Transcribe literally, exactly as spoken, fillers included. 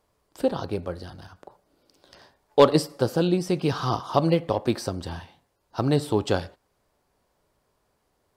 फिर आगे बढ़ जाना है आपको। और इस तसल्ली से कि हाँ हमने टॉपिक समझा है, हमने सोचा है,